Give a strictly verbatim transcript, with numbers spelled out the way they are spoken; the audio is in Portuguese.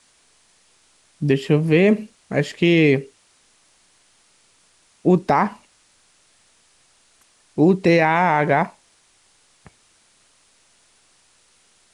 Deixa eu ver. Acho que Utah. U T A H.